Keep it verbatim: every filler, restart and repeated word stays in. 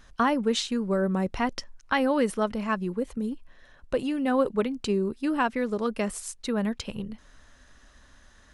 I wish you were my pet. I always love to have you with me, but you know it wouldn't do. You have your little guests to entertain.